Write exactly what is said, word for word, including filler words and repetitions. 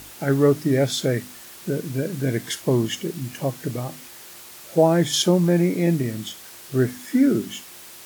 I wrote the essay that, that, that exposed it and talked about why so many Indians refused